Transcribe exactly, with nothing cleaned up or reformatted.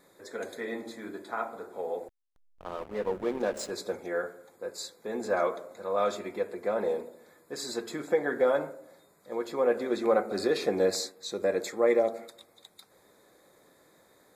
It's going to fit into the top of the pole. Uh, we have a wing nut system here that spins out that allows you to get the gun in. This is a two-finger gun, and what you want to do is you want to position this so that it's right up